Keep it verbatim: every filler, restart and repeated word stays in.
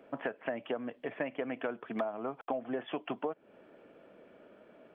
Cette cinquième, cinquième école primaire-là, qu'on voulait surtout pas.